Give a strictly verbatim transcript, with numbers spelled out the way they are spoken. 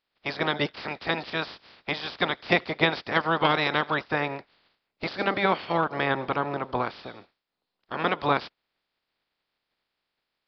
He's going to be contentious. He's just going to kick against everybody and everything. He's going to be a hard man, but I'm going to bless him. I'm going to bless him.